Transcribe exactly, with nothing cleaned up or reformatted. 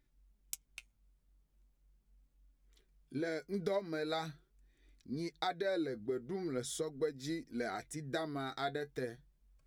Le ŋdɔ me la, nyi aɖe le gbe ɖum le sɔgbe dzi le ati dama aɖe te.